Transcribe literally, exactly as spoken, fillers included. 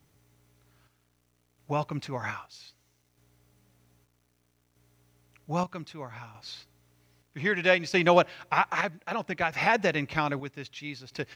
welcome to our house. Welcome to our house. If you're here today and you say, you know what, I, I, I don't think I've had that encounter with this Jesus to,